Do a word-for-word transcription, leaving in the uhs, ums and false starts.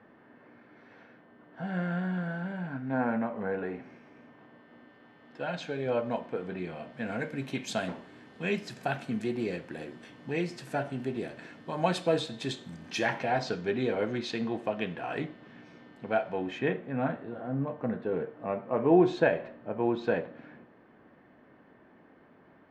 Uh, no, not really. So that's really why I've not put a video up. You know, everybody keeps saying, where's the fucking video, bloke? Where's the fucking video? Well, am I supposed to just jackass a video every single fucking day about bullshit? You know, I'm not going to do it. I've, I've always said, I've always said,